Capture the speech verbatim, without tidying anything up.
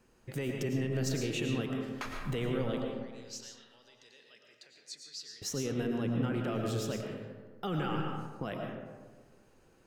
They did an investigation, like, they were like, radio silent while they did it, like, they took it super seriously, and then, like, Naughty Dog was just like, oh no, like,